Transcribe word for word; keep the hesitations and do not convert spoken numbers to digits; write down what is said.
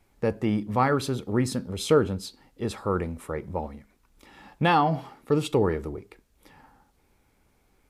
that the virus's recent resurgence is hurting freight volume. Now, for the story of the week.